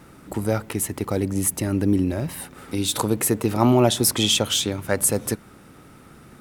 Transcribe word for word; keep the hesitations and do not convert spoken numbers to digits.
J'ai découvert que cette école existait en deux mille neuf et je trouvais que c'était vraiment la chose que j'ai cherchée en fait. Cette